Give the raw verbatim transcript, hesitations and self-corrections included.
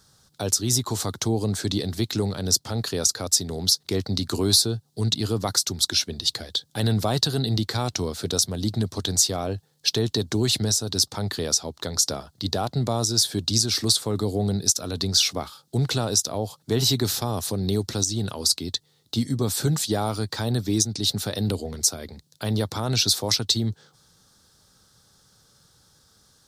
Als Risikofaktoren für die Entwicklung eines Pankreaskarzinoms gelten die Größe und ihre Wachstumsgeschwindigkeit. Einen weiteren Indikator für das maligne Potenzial stellt der Durchmesser des Pankreashauptgangs dar. Die Datenbasis für diese Schlussfolgerungen ist allerdings schwach. Unklar ist auch, welche Gefahr von Neoplasien ausgeht, die über fünf Jahre keine wesentlichen Veränderungen zeigen. Ein japanisches Forscherteam